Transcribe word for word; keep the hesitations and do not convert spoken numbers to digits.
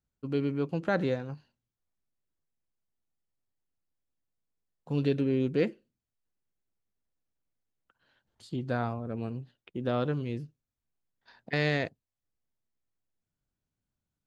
Do B B B eu compraria ela. Com o dedo do B B B? Que da hora, mano. Que da hora mesmo. É,